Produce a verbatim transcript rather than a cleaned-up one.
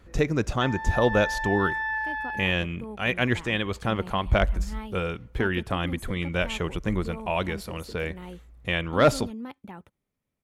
taken the time to tell that story. And I understand it was kind of a compact uh, period of time between that show, which I think was in August, I want to say, and Wrestle